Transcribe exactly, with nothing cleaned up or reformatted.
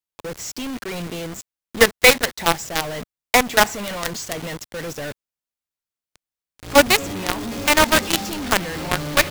with steamed green beans, your favorite tossed salad, and dressing and orange segments for dessert. For this meal, and over eighteen hundred more quick